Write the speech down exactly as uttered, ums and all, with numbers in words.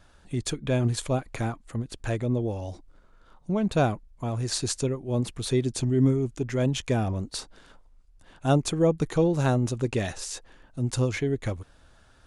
He took down his flat cap from its peg on the wall and went out, while his sister at once proceeded to remove the drenched garments and to rub the cold hands of the guests until she recovered.